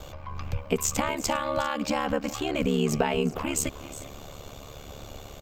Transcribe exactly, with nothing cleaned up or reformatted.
It's time to unlock job opportunities by increasing